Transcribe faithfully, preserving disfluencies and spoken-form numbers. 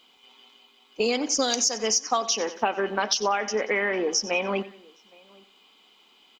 The influence of this culture covered much larger areas, mainly